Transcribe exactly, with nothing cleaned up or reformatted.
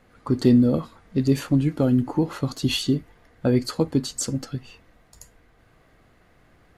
Côté nord est défendu par une cour fortifiée avec trois petites entrées.